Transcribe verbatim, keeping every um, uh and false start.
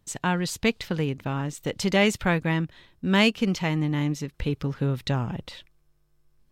are respectfully advised that today's program may contain the names of people who have died.